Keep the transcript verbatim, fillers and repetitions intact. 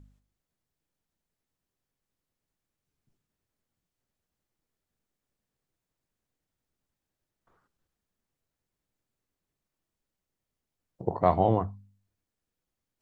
Oklahoma?